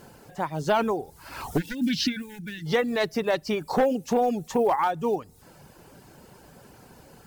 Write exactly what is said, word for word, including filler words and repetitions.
تحزنوا وابشروا بالجنة التي كنتم توعدون.